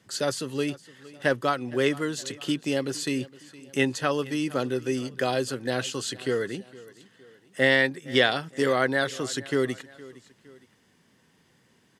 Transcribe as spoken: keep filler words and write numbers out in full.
successively have gotten waivers to keep the embassy in Tel Aviv under the guise of national security. And yeah, there are national security